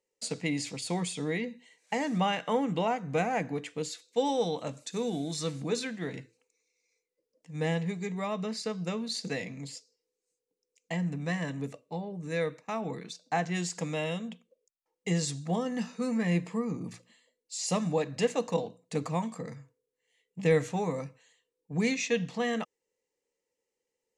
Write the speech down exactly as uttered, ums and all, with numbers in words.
recipes for sorcery, and my own black bag, which was full of tools of wizardry. The man who could rob us of those things, and the man with all their powers at his command, is one who may prove somewhat difficult to conquer. Therefore, we should plan